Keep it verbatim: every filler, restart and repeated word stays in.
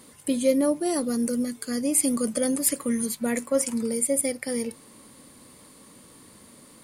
Villeneuve abandona Cádiz encontrándose con los barcos ingleses cerca del Cape.